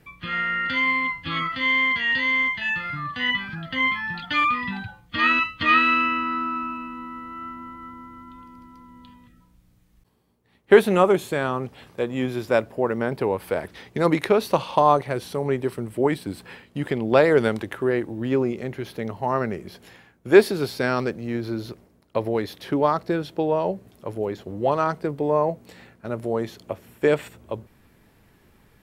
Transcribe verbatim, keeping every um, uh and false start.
Here's another sound that uses that portamento effect. You know, because the hog has so many different voices, you can layer them to create really interesting harmonies. This is a sound that uses a voice two octaves below, a voice one octave below, and a voice a fifth above.